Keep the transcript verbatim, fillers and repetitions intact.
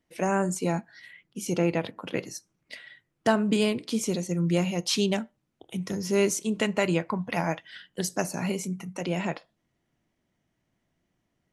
Francia, quisiera ir a recorrer eso. También quisiera hacer un viaje a China, entonces intentaría comprar los pasajes, intentaría dejar